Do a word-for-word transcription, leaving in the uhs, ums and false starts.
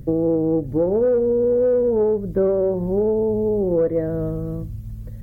Любов до горя